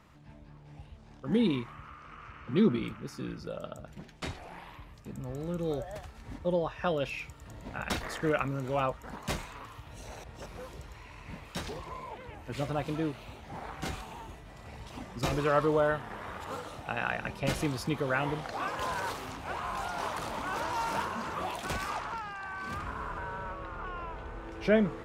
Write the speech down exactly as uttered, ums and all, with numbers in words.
For me, a newbie, this is uh, getting a little, little hellish. Ah, screw it, I'm gonna go out. There's nothing I can do. Zombies are everywhere. I, I, I can't seem to sneak around them. Shame.